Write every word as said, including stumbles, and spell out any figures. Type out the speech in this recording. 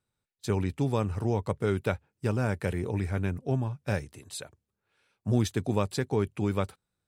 Se oli tuvan ruokapöytä ja lääkäri oli hänen oma äitinsä. Muistikuvat sekoittuivat,